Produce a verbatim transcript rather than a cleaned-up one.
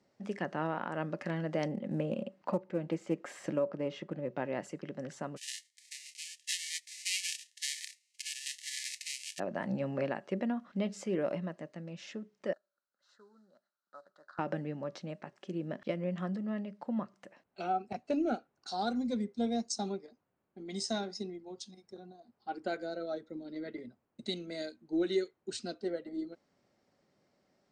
ඉතින් කතාව ආරම්භ කරන්න දැන් මේ කොප් twenty-six ලෝක දේශගුණ විපර්යාසය පිළිබඳ සමු අවධානය යොමු වෙලා තිබෙනවා. net zero එහෙමත් නැත්නම් මේ ශුද්ධ ශූන්‍ය බවට කාබන් විමෝචනය පත් කිරීම යනුවෙන් හඳුන්වන්නේ කුමක්ද? ඇත්තන්ම කාර්මික විප්ලවයත් සමග මිනිසා විසින් විමෝචනය කරන හරිතාගාර වායු ප්‍රමාණය වැඩි වෙනවා. ඉතින් මේ ගෝලීය උෂ්ණත්වය වැඩිවීම